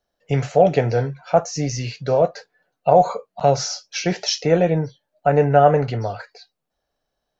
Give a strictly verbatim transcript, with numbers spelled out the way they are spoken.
Im Folgenden hat sie sich dort auch als Schriftstellerin einen Namen gemacht.